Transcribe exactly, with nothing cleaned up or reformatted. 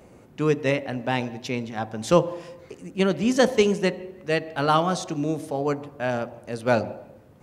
do it there, and bang, the change happens. So, you know, these are things that, that allow us to move forward uh, as well.